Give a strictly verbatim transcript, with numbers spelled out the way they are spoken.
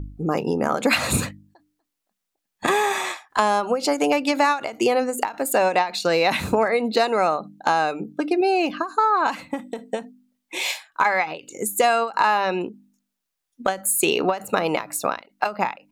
my email address, um, which I think I give out at the end of this episode, actually, or in general. Um, look at me. Ha ha. All right. So um, let's see. What's my next one? Okay.